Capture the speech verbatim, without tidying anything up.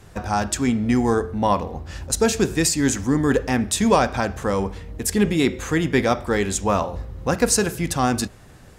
iPad to a newer model. Especially with this year's rumored M two iPad Pro, it's going to be a pretty big upgrade as well. Like I've said a few times,